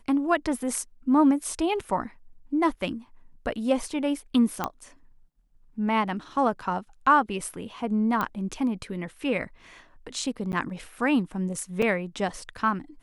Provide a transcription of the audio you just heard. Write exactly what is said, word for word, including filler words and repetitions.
And what does this moment stand for? Nothing but yesterday's insult. Madame Holikov obviously had not intended to interfere, but she could not refrain from this very just comment.